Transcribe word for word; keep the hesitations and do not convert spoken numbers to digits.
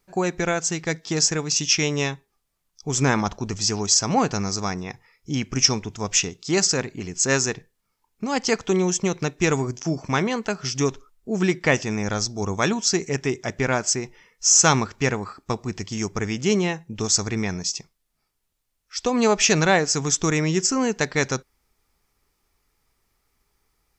такой операции, как кесарево сечение. Узнаем, откуда взялось само это название, и при чем тут вообще кесарь или цезарь. Ну а те, кто не уснет на первых двух моментах, ждет увлекательный разбор эволюции этой операции с самых первых попыток ее проведения до современности. Что мне вообще нравится в истории медицины, так это